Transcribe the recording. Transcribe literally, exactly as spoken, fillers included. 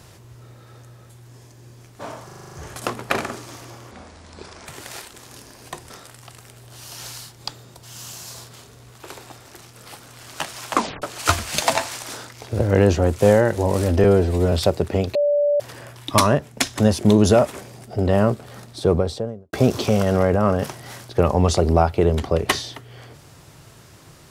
So there it is right there. What we're gonna do is we're gonna set the paint on it, and this moves up and down. So by setting the paint can right on it, it's gonna almost like lock it in place.